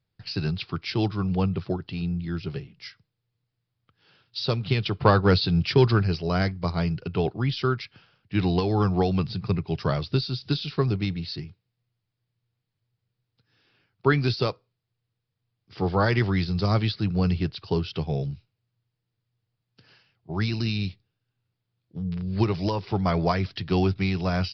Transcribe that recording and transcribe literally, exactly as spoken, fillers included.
accidents for children one to fourteen years of age. Some cancer progress in children has lagged behind adult research due to lower enrollments in clinical trials. This is, this is from the B B C. Bring this up for a variety of reasons. Obviously, one hits close to home. Really would have loved for my wife to go with me last